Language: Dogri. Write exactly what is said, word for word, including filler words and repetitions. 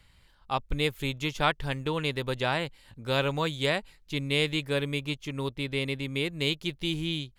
अपने फ्रिज्जै शा ठंडे होने दे बजाए गर्म होइयै चेन्नई दी गर्मी गी चनौती देने दी मेद नेईं कीती ही।